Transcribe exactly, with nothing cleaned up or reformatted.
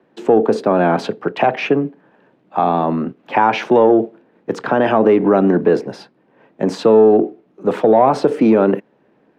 focused on asset protection, um, cash flow. It's kind of how they'd run their business. And so the philosophy on